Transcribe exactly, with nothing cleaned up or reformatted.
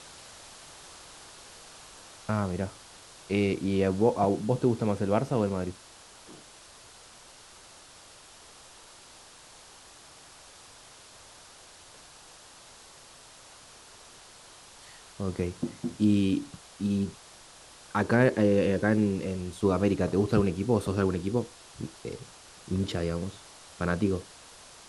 Ah, mirá. Eh, ¿y a vos, a vos te gusta más el Barça o el Madrid? Ok. Y, y acá, eh, acá en, en Sudamérica, ¿te gusta algún equipo o sos de algún equipo? Eh, hincha, digamos, fanático.